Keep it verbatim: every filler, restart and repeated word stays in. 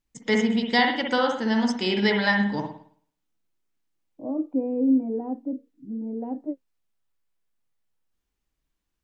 Especificar que todos tenemos que ir de blanco. Ok, me late, me late